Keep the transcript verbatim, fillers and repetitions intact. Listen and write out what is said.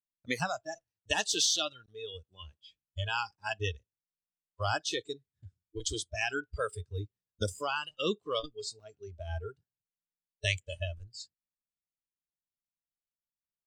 I mean, how about that? That's a Southern meal at lunch, and I, I did it. Fried chicken, which was battered perfectly. The fried okra was lightly battered. Thank the heavens.